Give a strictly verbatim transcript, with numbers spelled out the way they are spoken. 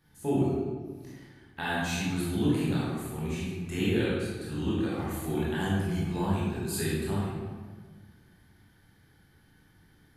phone, and she was looking at her phone, and she dared to look at her phone and be blind at the same time.